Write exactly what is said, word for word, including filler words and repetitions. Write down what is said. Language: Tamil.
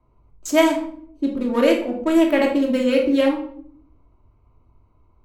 ச்சே, இப்படி ஒரே குப்பையா கிடக்கு இந்த ஏடிஎம்.